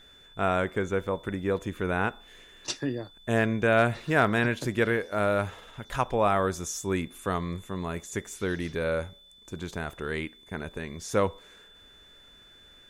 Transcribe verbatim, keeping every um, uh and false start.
because uh, I felt pretty guilty for that. yeah. And uh, yeah, I managed to get a, a, a couple hours of sleep from, from like six thirty to, to just after eight kind of thing. So